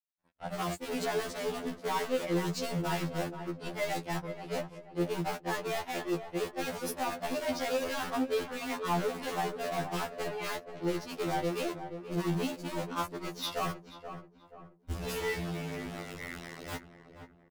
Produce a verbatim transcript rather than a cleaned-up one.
और आपको भी जानना चाहिए कि क्या ये एलर्जी बाय बर्थ होती है या क्या होती है। लेकिन वक्त आ गया है एक ब्रेक का, जिसका पहले चलेगा हम देख रहे हैं आरोग्य वाइपर और बात कर रहे हैं एलर्जी के बारे में। We'll meet you after this short.